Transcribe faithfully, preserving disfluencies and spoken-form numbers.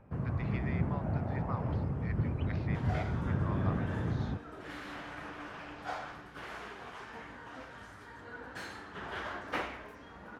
Dydy hi ddim ond yn dydd Mawrth, heddiw felly digwydd o ddangos.